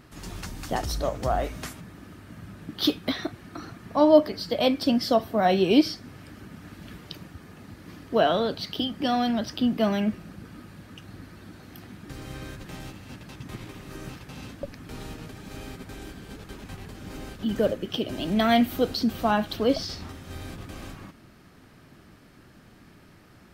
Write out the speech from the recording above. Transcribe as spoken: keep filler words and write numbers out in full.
That's not right. Oh look, it's the editing software I use. Well, let's keep going, let's keep going. You gotta be kidding me. Nine flips and five twists.